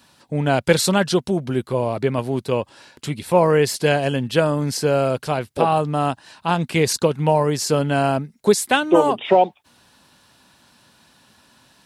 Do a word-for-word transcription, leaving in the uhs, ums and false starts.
un personaggio pubblico. Abbiamo avuto Twiggy Forrest, Ellen Jones, uh, Clive Palmer, anche Scott Morrison. Uh, quest'anno... Donald Trump.